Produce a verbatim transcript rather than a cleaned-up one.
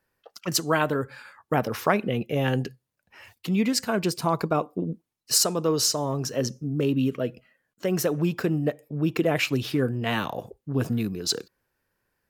it's rather, rather frightening. And can you just kind of just talk about some of those songs as maybe like things that we could, we could actually hear now with new music?